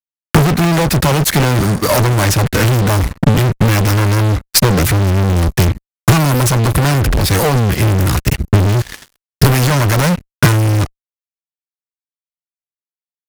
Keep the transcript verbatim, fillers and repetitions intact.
På sjuttonhundra- och åttiotalet skulle Adam Weishaupt rida med en annan snubbe från Illuminati. Han har en massa dokument på sig om Illuminati. Mm. De är jagade.